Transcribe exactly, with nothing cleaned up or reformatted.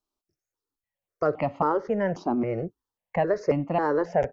Pel que fa al finançament, cada centre ha de cercar